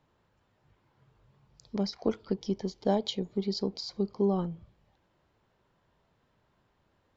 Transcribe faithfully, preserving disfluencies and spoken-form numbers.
во сколько какие то сдачи вырезал свой клан